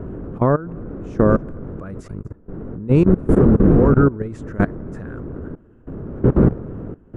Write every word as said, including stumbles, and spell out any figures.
Hard, sharp, biting. Named from the border racetrack town.